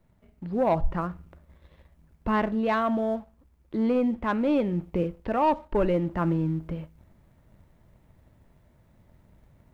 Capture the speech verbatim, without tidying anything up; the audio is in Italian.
vuota. Parliamo lentamente, troppo lentamente.